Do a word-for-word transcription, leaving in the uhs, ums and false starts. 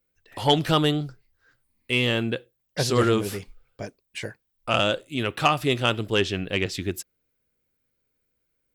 Homecoming and That's sort of movie, but sure. Uh, you know, Coffee and Contemplation, I guess you could say.